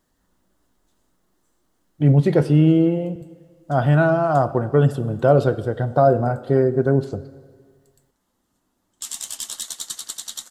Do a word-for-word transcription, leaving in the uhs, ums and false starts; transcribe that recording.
Y música así ajena a, por ejemplo, el instrumental, o sea, que sea cantada, además, ¿qué, qué te gusta?